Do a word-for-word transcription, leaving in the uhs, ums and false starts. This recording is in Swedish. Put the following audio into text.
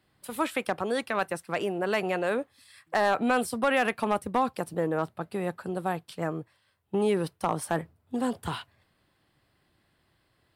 För först fick jag panik av att jag ska vara inne länge nu. Eh, men så började det komma tillbaka till mig nu. Att bara, gud, jag kunde verkligen njuta av så här, vänta.